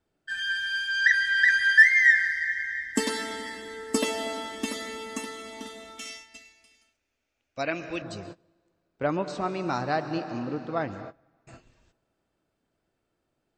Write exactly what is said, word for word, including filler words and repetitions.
परम पूज्य प्रमुख स्वामी महाराज की अमृतवाणी।